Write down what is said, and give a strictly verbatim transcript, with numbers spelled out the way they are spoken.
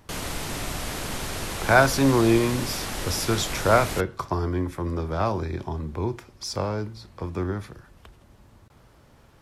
Passing lanes assist traffic climbing from the valley on both sides of the river.